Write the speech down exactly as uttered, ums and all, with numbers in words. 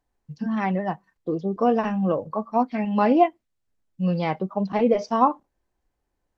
Thứ hai nữa là tụi tôi có lăn lộn có khó khăn mấy á, người nhà tôi không thấy để sót.